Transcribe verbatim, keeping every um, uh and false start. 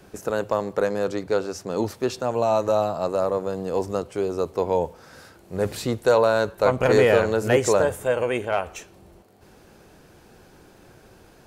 Na straně pan premiér říká, že jsme úspěšná vláda a zároveň označuje za toho nepřítele, tak pan premiér, je to nezvyklé. Nejste férový hráč.